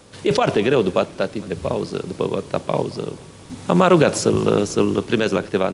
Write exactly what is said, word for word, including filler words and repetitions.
E foarte greu după atâta timp de pauză, după atâta pauză. M-a rugat să-l, să-l primez la câteva